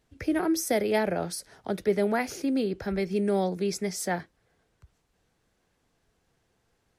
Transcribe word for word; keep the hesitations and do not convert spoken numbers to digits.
Dipyn o amser i aros, ond bydd yn well i mi pan fydd hi nôl fis nesa.